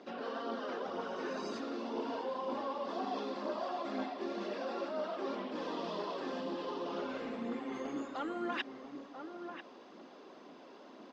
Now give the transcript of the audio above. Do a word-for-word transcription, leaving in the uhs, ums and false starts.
Allah